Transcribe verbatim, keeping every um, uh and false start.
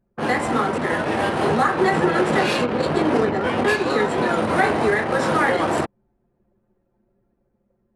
Ness Monster. The Loch Ness Monster was awakened more than thirty years ago, right here at Busch Gardens.